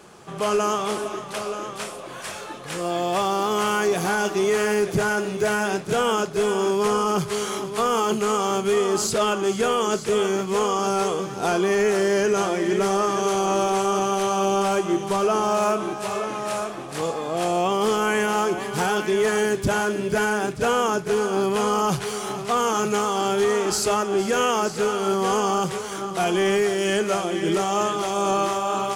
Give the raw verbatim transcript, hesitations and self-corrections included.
بلا هاي حقيت عند دادوا أنا بيصل يا دوا علي لا إله بلا هاي حقيت عند دادوا أنا بيصل يا دوا علي لا إله